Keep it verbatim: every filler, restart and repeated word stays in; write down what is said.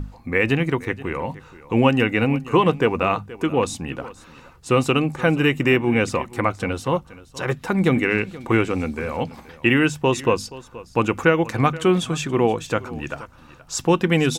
매진을 기록했고요. 응원 열기는 그 어느 때보다 뜨거웠습니다. 선수는 팬들의 기대에 부응해서 개막전에서 짜릿한 경기를 보여줬는데요. 일요일 스포츠 플러스, 먼저 프로야구 개막전 소식으로 시작합니다. 스포티비 뉴스